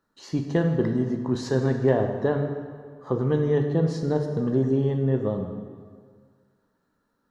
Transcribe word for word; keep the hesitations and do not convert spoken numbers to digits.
Kti kan belli deg ussan-agi iɛeddan xedmen yakan snat temliliyin-nniḍen.